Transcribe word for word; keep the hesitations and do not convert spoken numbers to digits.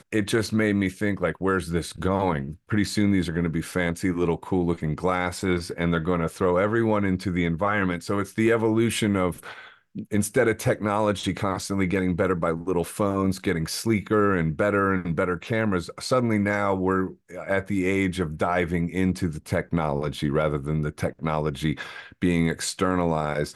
it just made me think, like, where's this going? Pretty soon these are going to be fancy little cool looking glasses, and they're going to throw everyone into the environment. So it's the evolution of, instead of technology constantly getting better by little phones, getting sleeker and better and better cameras, suddenly now we're at the age of diving into the technology rather than the technology being externalized.